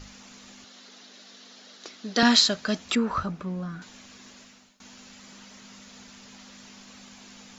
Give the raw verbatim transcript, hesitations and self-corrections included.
Даша Катюха была.